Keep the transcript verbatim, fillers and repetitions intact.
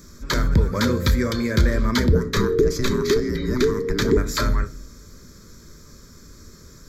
But no fear me a lamb, I mean, what?